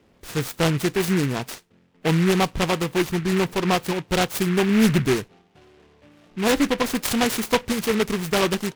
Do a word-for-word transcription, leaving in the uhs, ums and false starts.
Przestańcie to zmieniać. On nie ma prawa dowodzić mobilną formacją operacyjną nigdy. Najlepiej po prostu trzymaj się sto pięćdziesiąt metrów z dala od jakiej